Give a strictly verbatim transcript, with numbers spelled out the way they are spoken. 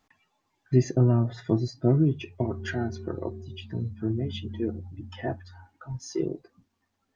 This allows for the storage or transfer of digital information to be kept concealed.